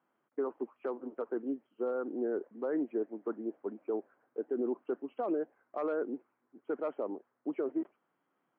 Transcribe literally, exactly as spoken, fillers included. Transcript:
kierowców chciałbym zapewnić, że będzie w uzgodnieniu z policją ten ruch przepuszczany, ale przepraszam, usiąść